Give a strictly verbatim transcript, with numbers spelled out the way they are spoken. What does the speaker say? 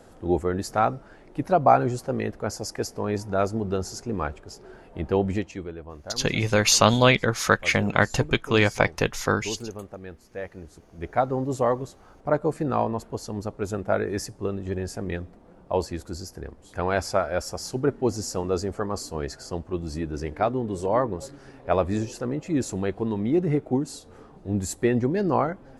do governo do estado, que trabalham justamente com essas questões das mudanças climáticas. Então, o objetivo é levantar... So either sunlight or friction are typically affected first. Os levantamentos técnicos de cada um dos órgãos, para que ao final nós possamos apresentar esse plano de gerenciamento aos riscos extremos. Então, essa, essa sobreposição das informações que são produzidas em cada um dos órgãos, ela visa justamente isso, uma economia de recursos, um dispêndio menor